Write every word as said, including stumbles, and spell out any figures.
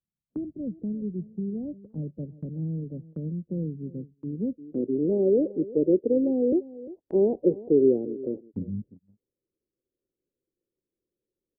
Siempre están dirigidas al personal docente y directivo, por un lado, y por otro lado, a estudiantes.